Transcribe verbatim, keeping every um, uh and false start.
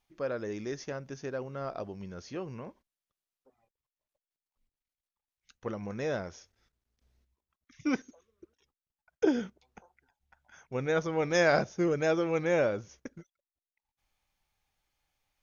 para la iglesia antes era una abominación, ¿no? Por las monedas. Monedas son monedas, monedas son monedas.